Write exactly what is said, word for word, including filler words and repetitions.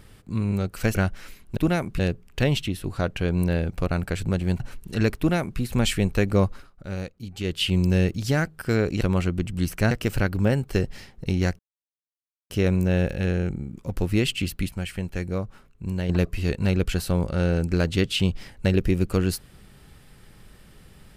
kwestia, która części słuchaczy poranka siódma dziewiąta, lektura Pisma Świętego i dzieci. Jak to może być bliska? Jakie fragmenty, jakie opowieści z Pisma Świętego najlepiej, najlepsze są dla dzieci, najlepiej wykorzystywane